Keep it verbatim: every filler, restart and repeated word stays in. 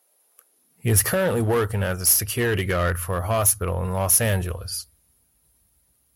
He is currently working as a security guard for a hospital in Los Angeles.